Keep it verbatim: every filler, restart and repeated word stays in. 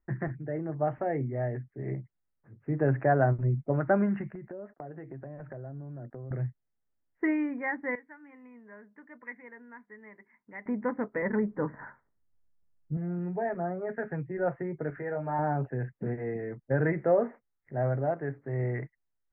De ahí no pasa y ya, este, sí te escalan. Y como están bien chiquitos, parece que están escalando una torre. Sí, ya sé, son bien lindos. ¿Tú qué prefieres más tener, gatitos o perritos? Mm, bueno, en ese sentido sí prefiero más, este, perritos, la verdad, este.